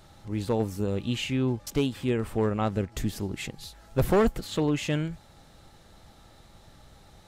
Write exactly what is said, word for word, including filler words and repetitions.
resolve the issue, stay here for another two solutions. The fourth solution